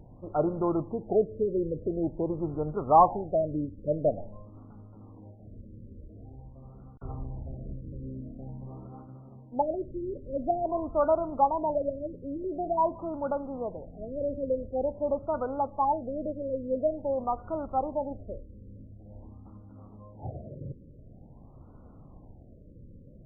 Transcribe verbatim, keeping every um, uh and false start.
அறிந்தோருக்கு கோட்சேவை மட்டுமே பெருகும் என்று ராகுல் காந்தி கண்டனம். மணிப்பூர், அசாமில் தொடரும் கனமழையால் இயல்பு வாழ்க்கை முடங்கியது. ஆறுகளில் பெருக்கெடுத்த வெள்ளத்தால் வீடுகளை இழந்து மக்கள் பரிதவிப்பு.